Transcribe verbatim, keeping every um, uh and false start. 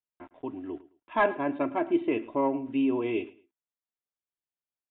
คนลุกผ่านการสัมภาษณ์พิเศษของ วี โอ เอ